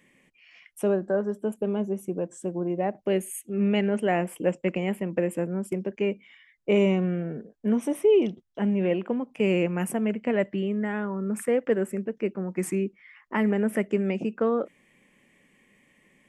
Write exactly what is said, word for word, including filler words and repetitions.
sobre todos estos temas de ciberseguridad, pues menos las, las pequeñas empresas, ¿no? Siento que, em, no sé si a nivel como que más América Latina o no sé, pero siento que como que sí, al menos aquí en México